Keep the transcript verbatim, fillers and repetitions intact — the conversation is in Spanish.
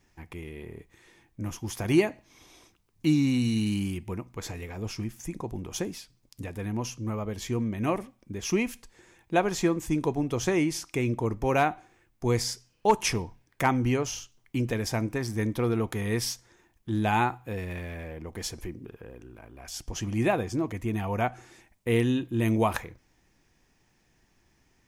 que nos gustaría. Y bueno, pues ha llegado Swift cinco punto seis. Ya tenemos nueva versión menor de Swift, la versión cinco punto seis, que incorpora pues ocho cambios interesantes dentro de lo que es la eh, lo que es en fin la, las posibilidades, ¿no?, que tiene ahora el lenguaje.